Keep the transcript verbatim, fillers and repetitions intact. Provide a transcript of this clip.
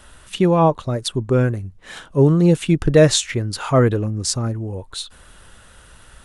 Few arc lights were burning. Only a few pedestrians hurried along the sidewalks.